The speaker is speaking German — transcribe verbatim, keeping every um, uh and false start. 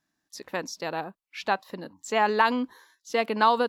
Sequenz, der da stattfindet. Sehr lang, sehr genau wird